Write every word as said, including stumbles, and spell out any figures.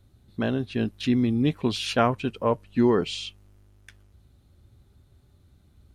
Manager Jimmy Nichols shouted up Yours!